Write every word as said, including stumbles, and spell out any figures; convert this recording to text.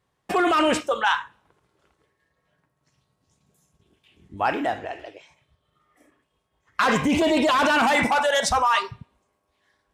কোন মানুষ তোমরা বাড়ি ডাকলার লাগে। আজ দিকে দিকে আজান হয় ফজরের সময়,